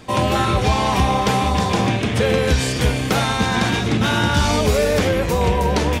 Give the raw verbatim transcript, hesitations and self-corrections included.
All I want is to find my way home.